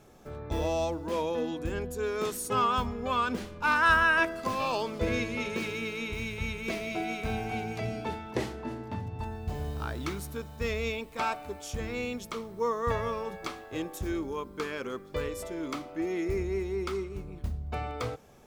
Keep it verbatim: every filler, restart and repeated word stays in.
All rolled into someone I call me. I used to think I could change the world into a better place to be.